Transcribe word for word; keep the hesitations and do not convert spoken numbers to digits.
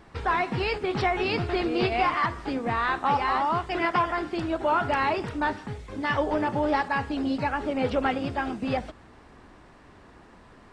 Starkey, si Charis, si Mika at si Rap. Oo, kung napapansin nyo po, guys, mas nauuna po yata si Mika kasi medyo maliit ang bias